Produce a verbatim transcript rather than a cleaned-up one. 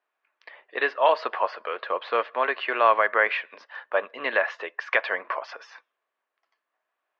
It is also possible to observe molecular vibrations by an inelastic scattering process.